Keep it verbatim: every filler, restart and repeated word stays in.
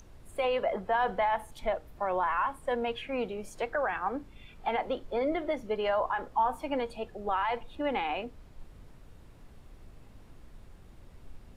save the best tip for last, so make sure you do stick around. And at the end of this video, I'm also going to take live Q and A.